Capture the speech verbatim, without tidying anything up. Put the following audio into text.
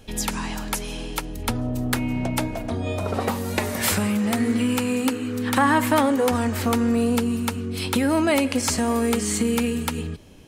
It's royalty. Finally, I found the one for me. You make it so easy.